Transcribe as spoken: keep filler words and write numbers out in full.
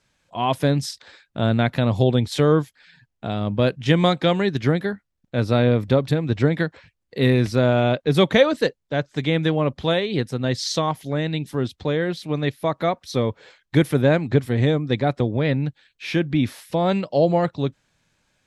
offense, uh, not kind of holding serve. Uh, but Jim Montgomery, the drinker, as I have dubbed him, the drinker, is uh, is okay with it. That's the game they want to play. It's a nice soft landing for his players when they fuck up. So good for them. Good for him. They got the win. Should be fun. Ullmark looked